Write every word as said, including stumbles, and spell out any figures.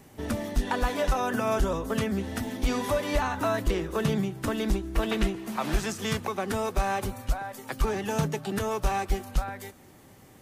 I like it all, Lord, only me. Euphoria all day, only me, only me, only me. I'm losing sleep over nobody. I go alone, taking no baggage.